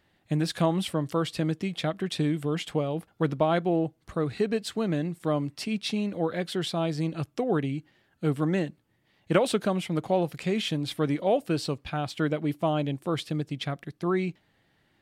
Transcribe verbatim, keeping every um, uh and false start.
And this comes from First Timothy chapter two, verse twelve, where the Bible prohibits women from teaching or exercising authority over men. It also comes from the qualifications for the office of pastor that we find in First Timothy chapter three.